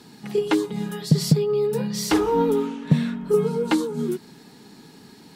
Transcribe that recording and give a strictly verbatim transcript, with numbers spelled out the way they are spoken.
The universe is singing a song. Ooh.